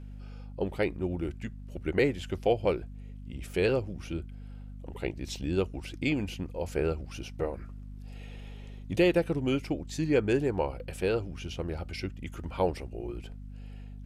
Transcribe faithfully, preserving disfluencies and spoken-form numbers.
omkring nogle dybt problematiske forhold i faderhuset, omkring dets leder Ruth Evensen og faderhusets børn. I dag der kan du møde to tidligere medlemmer af faderhuset, som jeg har besøgt i Københavnsområdet.